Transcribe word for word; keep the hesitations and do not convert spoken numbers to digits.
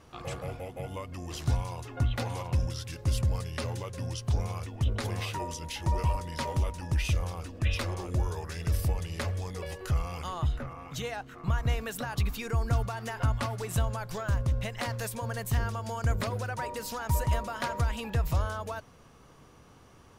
All, all, all I do is rhyme. All I do is get this money. All I do is grind. Play shows and chill with honeys. All I do is shine. Show the world, ain't it funny? I'm one of a kind. Uh, yeah, my name is Logic. If you don't know by now, I'm always on my grind. And at this moment in time, I'm on the road. When I write this rhyme, sitting behind Raheem Devine. What?